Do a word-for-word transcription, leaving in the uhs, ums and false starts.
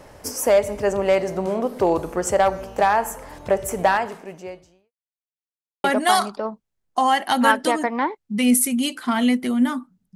Sucesso entre as mulheres do mundo todo, por ser algo que traz praticidade para o dia a dia. और ना पानी तो और हाँ अगर क्या तुम करना है देसी घी खा लेते हो ना